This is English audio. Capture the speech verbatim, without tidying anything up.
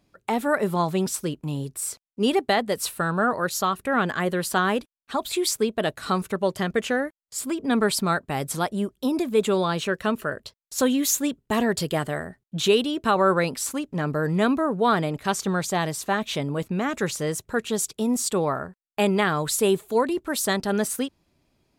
Ever-evolving sleep needs. Need a bed that's firmer or softer on either side? Helps you sleep at a comfortable temperature? Sleep Number smart beds let you individualize your comfort, so you sleep better together. J D Power ranks Sleep Number number one in customer satisfaction with mattresses purchased in-store. And now, save forty percent on the Sleep